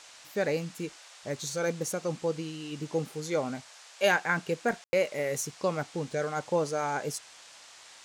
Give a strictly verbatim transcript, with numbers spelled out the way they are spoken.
differenti, eh, ci sarebbe stata un po' di, di confusione. E a- anche perché, eh, siccome appunto era una cosa